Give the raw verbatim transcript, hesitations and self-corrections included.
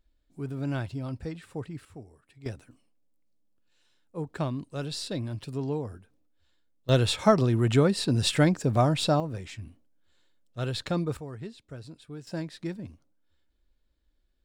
with the Venite on page forty-four together. O come, let us sing unto the Lord. Let us heartily rejoice in the strength of our salvation. Let us come before his presence with thanksgiving.